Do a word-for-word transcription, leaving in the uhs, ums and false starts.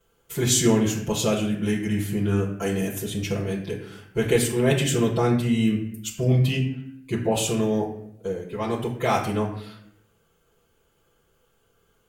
flessioni sul passaggio di Blake Griffin ai Nets, sinceramente, perché secondo me ci sono tanti spunti che possono eh, che vanno toccati, no?